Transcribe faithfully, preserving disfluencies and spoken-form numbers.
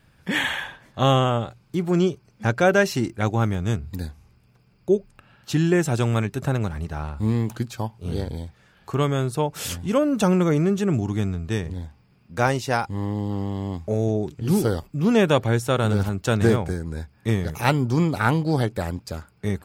아, 이분이 나카다시라고 하면은 네. 꼭 진례 사정만을 뜻하는 건 아니다. 음, 그렇죠. 예. 예, 예. 그러면서 예. 이런 장르가 있는지는 모르겠는데 예. 간샤, 음, 오, 있어요. 눈, 눈에다 발사라는 네. 한자네요. 네, 네, 네. 예. 안, 눈 안구 할 때 안자. 예.